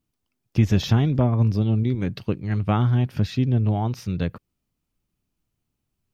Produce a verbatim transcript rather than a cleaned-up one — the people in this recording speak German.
Diese scheinbaren Synonyme drücken in Wahrheit verschiedene Nuancen der